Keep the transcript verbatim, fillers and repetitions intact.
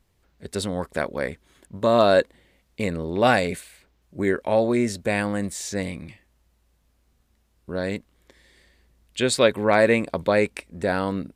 It doesn't work that way. But in life, we're always balancing, right? Just like riding a bike down